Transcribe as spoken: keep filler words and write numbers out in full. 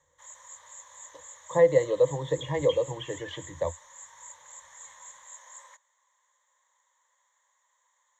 快一点，有的同学，你看有的同学就是比较。